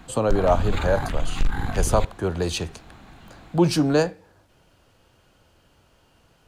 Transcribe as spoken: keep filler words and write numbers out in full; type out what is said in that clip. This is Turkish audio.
Sonra bir ahir hayat var. Hesap görülecek. Bu cümle